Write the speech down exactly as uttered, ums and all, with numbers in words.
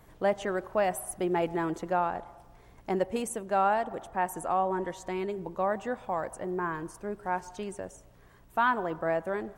Let your requests be made known to God. And the peace of God, which passes all understanding, will guard your hearts and minds through Christ Jesus. Finally, brethren,